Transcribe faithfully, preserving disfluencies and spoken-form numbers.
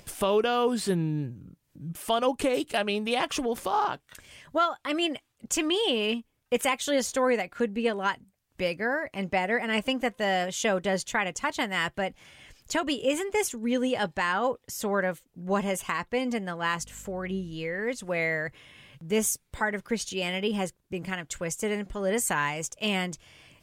photos and funnel cake. I mean, the actual fuck. Well, I mean, to me, it's actually a story that could be a lot bigger and better. And I think that the show does try to touch on that. But Toby, isn't this really about sort of what has happened in the last forty years where this part of Christianity has been kind of twisted and politicized? And